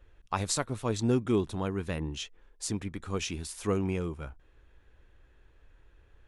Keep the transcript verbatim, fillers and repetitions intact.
I have sacrificed no girl to my revenge, simply because she has thrown me over.